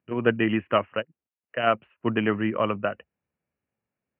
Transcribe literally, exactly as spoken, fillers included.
do the daily stuff, right? Cabs, food delivery, all of that.